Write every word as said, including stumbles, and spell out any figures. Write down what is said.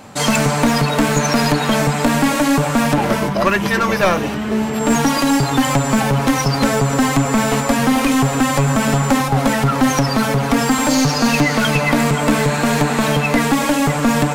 Bolettine nominali.